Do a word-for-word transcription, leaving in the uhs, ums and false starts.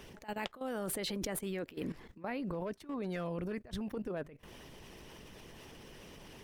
Tatako edo ze sentsazioekin. Bai, gogotsu, baina urduritasun puntu batek.